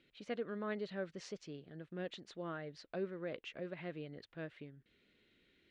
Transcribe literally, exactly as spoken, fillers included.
She said it reminded her of the city and of merchants' wives, over-rich, over-heavy in its perfume.